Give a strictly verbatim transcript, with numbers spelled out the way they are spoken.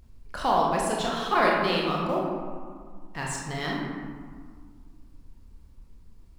"Called by such a hard name, uncle?" asked Nan.